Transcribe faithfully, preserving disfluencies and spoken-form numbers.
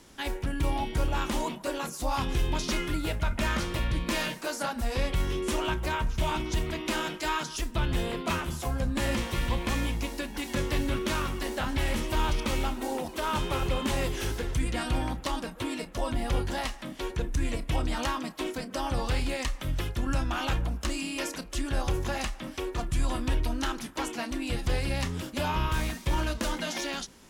Plus long que la route de la soie. Moi j'ai plié bagage depuis quelques années. Sur la carte je vois que j'ai fait qu'un quart. Je suis vanné, balle sur le nez. Au premier qui te dit que t'es nul car t'es damné. Sache que l'amour t'a pardonné. Depuis bien longtemps, depuis les premiers regrets. Depuis les premières larmes étouffées dans l'oreiller. Tout le mal accompli, est-ce que tu le referais? Quand tu remues ton âme, tu passes la nuit éveillée. Yeah, il prend le temps de chercher.